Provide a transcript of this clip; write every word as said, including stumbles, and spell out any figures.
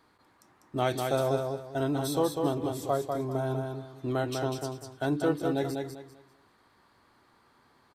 Night fell, and an assortment of fighting men and merchants entered the next